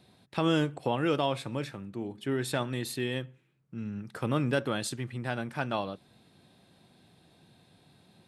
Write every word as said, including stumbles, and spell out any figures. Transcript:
他们狂热到什么程度？就是像那些，嗯，可能你在短视频平台能看到的。